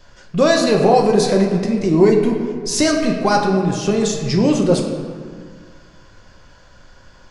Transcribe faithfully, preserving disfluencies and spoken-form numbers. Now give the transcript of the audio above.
Dois revólveres calibre trinta e oito, cento e quatro munições de uso das